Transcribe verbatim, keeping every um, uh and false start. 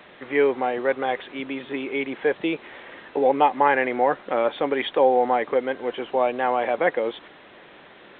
Review of my Redmax E B Z eighty fifty. Well, not mine anymore. Uh, somebody stole all my equipment, which is why now I have Echoes.